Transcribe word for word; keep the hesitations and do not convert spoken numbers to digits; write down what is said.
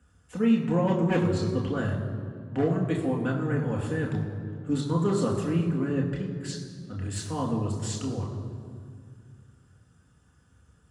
Three broad rivers of the plain, born before memory or fable, whose mothers are three grey peaks, and whose father was the storm.